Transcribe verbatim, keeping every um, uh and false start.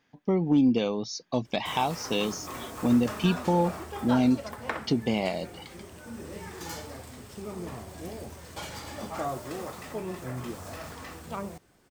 upper windows of the houses when the people went to bed.